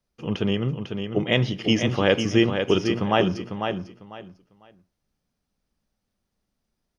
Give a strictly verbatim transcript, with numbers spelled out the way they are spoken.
Unternehmen, Unternehmen, um ähnliche Krisen um vorherzusehen, vorherzusehen oder zu vermeiden. Oder zu vermeiden.